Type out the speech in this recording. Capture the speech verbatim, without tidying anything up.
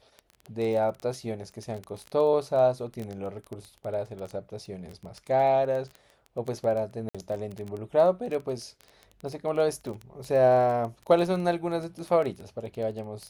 de adaptaciones que sean costosas o tienen los recursos para hacer las adaptaciones más caras o pues para tener el talento involucrado, pero pues no sé cómo lo ves tú. O sea, ¿cuáles son algunas de tus favoritas para que vayamos